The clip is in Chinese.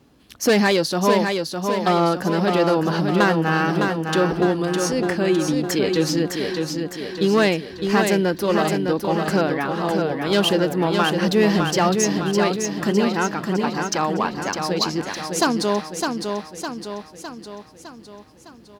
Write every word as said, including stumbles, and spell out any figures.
所以他有时候，所以他有时候，呃，可能会觉得我们很慢啊，慢啊，就我们是可以理解，就是就是因为他真的做了很多功课，然后我们又学得这么慢，他就会很焦急，因为肯定想要赶快把它教完，这样。所以其实上周上周上周上周上周上周